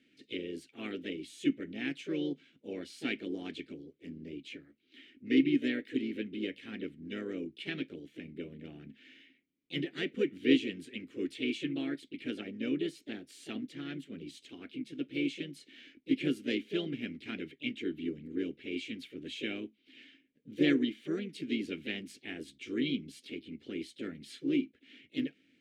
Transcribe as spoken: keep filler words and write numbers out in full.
is, are they supernatural or psychological in nature? Maybe there could even be a kind of neurochemical thing going on. And I put visions in quotation marks because I noticed that sometimes when he's talking to the patients, because they film him kind of interviewing real patients for the show, they're referring to these events as dreams taking place during sleep. And